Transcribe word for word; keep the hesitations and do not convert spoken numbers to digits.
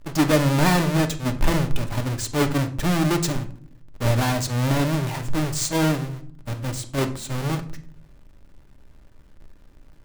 Did then man yet repent of having spoken too little, whereas many have been slain that they spoke so much?